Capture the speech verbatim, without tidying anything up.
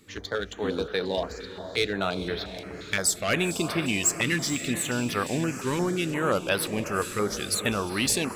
territory that they lost eight or nine years ago. As fighting continues, energy concerns are only growing in Europe as winter approaches. In a recent